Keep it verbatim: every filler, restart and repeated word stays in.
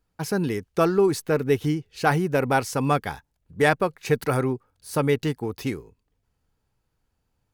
शासनले तल्लो स्तरदेखि शाही दरबारसम्मका व्यापक क्षेत्रहरू समेटेको थियो।